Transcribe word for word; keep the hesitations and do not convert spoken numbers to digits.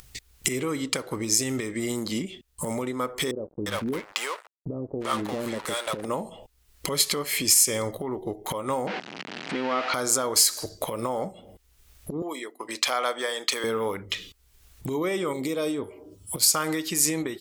era oyita ku bizimbe bingi omuli Mapeera ku ddyo, Bank of Uganda ku kkono, Post Office enkulu ku kkono ne Workers House ku kkono, wuuyo ku bitaala bya Entebbe Road. Bwe weeyongerayo osanga ekizimbe